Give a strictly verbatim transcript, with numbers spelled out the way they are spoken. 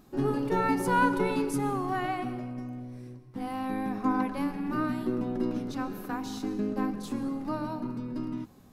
Who drives our dreams away? Their heart and mind shall fashion that true world.